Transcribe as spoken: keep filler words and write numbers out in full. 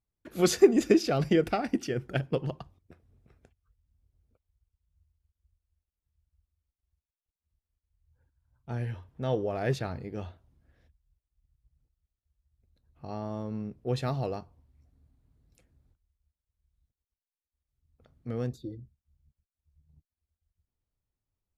不是，你这想的也太简单了吧？哎呦，那我来想一个。嗯，我想好了。没问题。